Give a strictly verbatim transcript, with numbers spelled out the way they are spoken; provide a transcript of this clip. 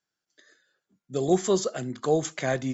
The loafers and golf caddies